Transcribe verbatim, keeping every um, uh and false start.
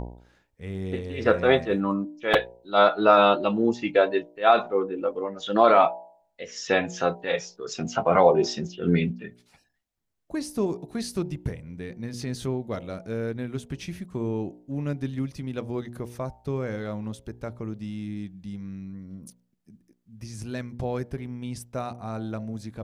Sì, sì, esattamente, E... non, cioè, la, la- la musica del teatro, della colonna sonora è senza testo, è senza parole essenzialmente. Questo, questo dipende, nel senso, guarda, eh, nello specifico uno degli ultimi lavori che ho fatto era uno spettacolo di, di, mm, di slam poetry mista alla musica